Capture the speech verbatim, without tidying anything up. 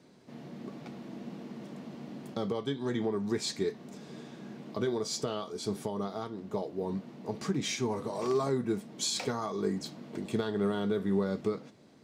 uh, but I didn't really want to risk it. I didn't want to start this and find out I hadn't got one. I'm pretty sure I got a load of SCART leads thinking hanging around everywhere, but